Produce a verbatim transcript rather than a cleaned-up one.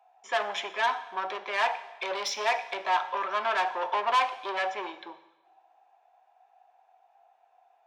Eliza musika, moteteak, eresiak eta organorako obrak idatzi ditu.